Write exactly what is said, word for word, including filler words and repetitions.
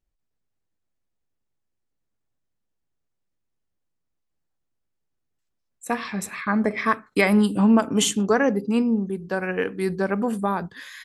صح صح، عندك حق. يعني هما مش مجرد اتنين بيتدر... بيتدربوا في بعض،